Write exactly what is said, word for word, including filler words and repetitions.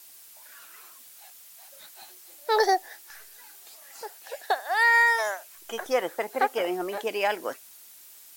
¿Qué quiere? Espera, espera, que Benjamín quiere algo.